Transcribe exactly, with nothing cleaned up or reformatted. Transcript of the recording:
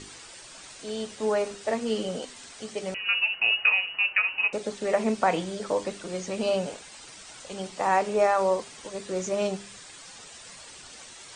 y tú entras y, y tenemos que tú estuvieras en París o que estuvieses en, en Italia o, o que estuvieses en